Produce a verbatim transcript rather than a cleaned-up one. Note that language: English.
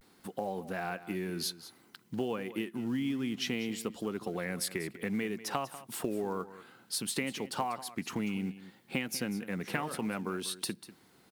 all of that is, boy, it really changed the political landscape and made it tough for substantial talks between Hansen and the council members to